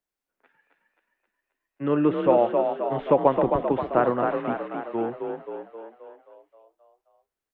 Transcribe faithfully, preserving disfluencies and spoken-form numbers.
Non lo so, non so quanto può costare un affitto.